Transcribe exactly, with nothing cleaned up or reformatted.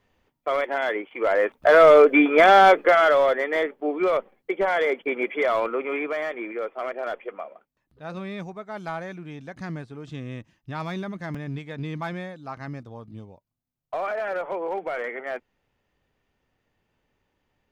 ဆောင်ရွက်ထားတာတွေရှိပါတယ်အဲ့တော့ဒီညကတော့နည်းနည်းပို့ပြီးတော့သိချတဲ့အခြေအနေဖြစ်အောင်လုံခြုံရေးပိုင်းကနေပြီးတော့ဆောင်ရွက်ထားတာဖြစ်မှာပါဒါဆိုရင်ဟိုဘက်ကလာတဲ့လူတွေလက်ခံမယ်ဆိုလို့ရှိရင်ညပိုင်းလက်မခံမနဲ့နေနေပိုင်းပဲလာခိုင်းမဲ့သဘောမျိုးပေါ့အော်အဲ့ဒါဟုတ်ဟုတ်ပါတယ်ခင်ဗျ